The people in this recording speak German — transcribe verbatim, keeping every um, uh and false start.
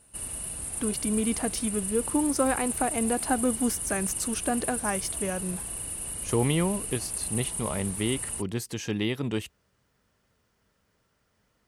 Durch die meditative Wirkung soll ein veränderter Bewusstseinszustand erreicht werden. Shomyo ist nicht nur ein Weg, buddhistische Lehren durch